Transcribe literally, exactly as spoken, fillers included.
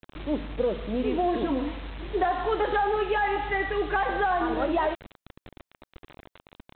Пусть просит, не рискует. Боже мой, да откуда же оно явится, это указание? Оно явится.